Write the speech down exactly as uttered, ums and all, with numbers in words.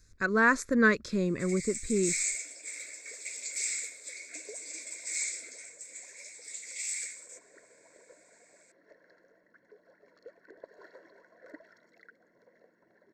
At last the night came, and with it peace.